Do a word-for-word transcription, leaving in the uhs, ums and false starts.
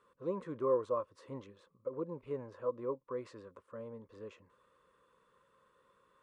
The lean-to door was off its hinges, but wooden pins held the oak braces of the frame in position.